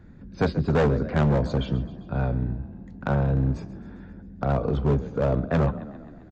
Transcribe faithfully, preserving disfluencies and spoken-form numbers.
The session today was a CAMROL session, um, and uh, it was with um, Emma.